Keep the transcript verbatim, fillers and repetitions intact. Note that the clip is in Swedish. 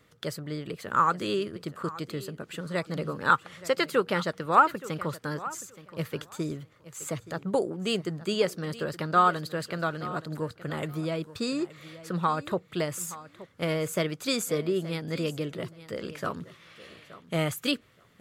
så blir det liksom, ja det är typ sjuttio tusen per person, så räknar det igång. Ja. Så att jag tror kanske att det var faktiskt en kostnadseffektiv sätt att bo. Det är inte det som är den stora skandalen. Den stora skandalen är att de gått på den här V I P som har topless eh, servitriser. Det är ingen regelrätt liksom, eh, stripp